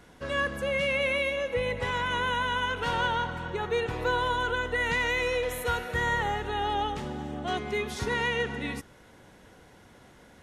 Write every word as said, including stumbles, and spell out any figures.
Du själv blir